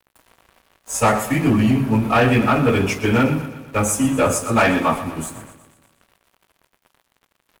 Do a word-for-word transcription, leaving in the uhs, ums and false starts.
Sag Fridolin und all den anderen Spinnern, dass sie das alleine machen müssen.